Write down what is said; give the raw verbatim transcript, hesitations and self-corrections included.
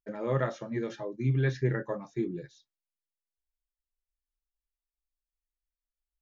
ordenador a sonidos audibles y reconocibles.